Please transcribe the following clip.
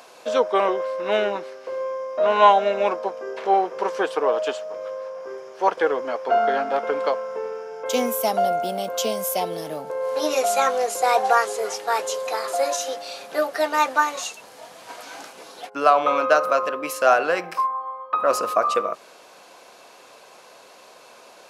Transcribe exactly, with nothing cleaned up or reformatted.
Zic că nu, nu am omorât pe, pe profesorul ăla, ce să fac? Foarte rău mi-a părut că i-am dat în cap. Ce înseamnă bine, ce înseamnă rău? Bine înseamnă să ai bani să-ți faci casă și rău că n-ai bani. La un moment dat va trebui să aleg, vreau să fac ceva.